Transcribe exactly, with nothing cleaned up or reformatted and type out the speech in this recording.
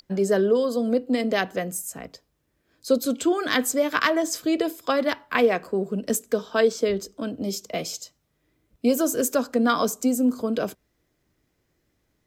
an dieser Losung mitten in der Adventszeit. So zu tun, als wäre alles Friede, Freude, Eierkuchen, ist geheuchelt und nicht echt. Jesus ist doch genau aus diesem Grund auf